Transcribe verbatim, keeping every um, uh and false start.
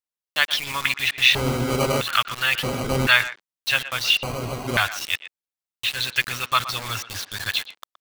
Jakim moglibyśmy się albo na jakich czerpać rację? Myślę, że tego za bardzo u nas nie słychać.